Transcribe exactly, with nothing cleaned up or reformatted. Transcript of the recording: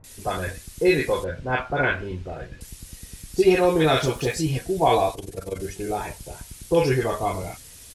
tainen, eritoten näppärän hintainen. Siihen ominaisuuksia, siihen kuvalaatuun, mitä toi pystyy lähettämään. Tosi hyvä kamera.